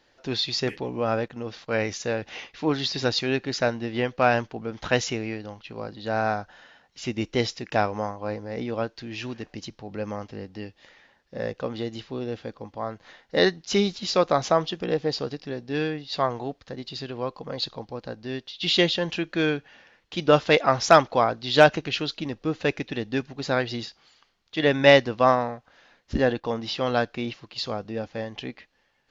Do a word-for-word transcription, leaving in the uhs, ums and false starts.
Dessus ces problèmes avec nos frères et sœurs. Il faut juste s'assurer que ça ne devient pas un problème très sérieux. Donc, tu vois, déjà, ils se détestent carrément, ouais, mais il y aura toujours des petits problèmes entre les deux. Euh, comme j'ai dit, il faut les faire comprendre. Et si ils sortent ensemble, tu peux les faire sortir tous les deux. Ils sont en groupe, t'as dit, tu sais de voir comment ils se comportent à deux. Tu, tu cherches un truc euh, qu'ils doivent faire ensemble, quoi. Déjà, quelque chose qu'ils ne peuvent faire que tous les deux pour que ça réussisse. Tu les mets devant ces genre de conditions-là qu'il faut qu'ils soient à deux à faire un truc.